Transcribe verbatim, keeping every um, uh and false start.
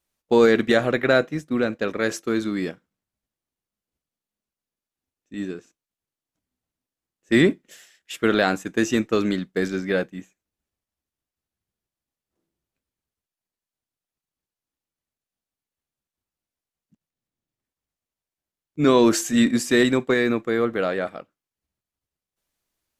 Poder viajar gratis durante el resto de su vida. Dices. ¿Sí? Ush, pero le dan setecientos mil pesos gratis. No, sí, usted ahí no puede, no puede volver a viajar.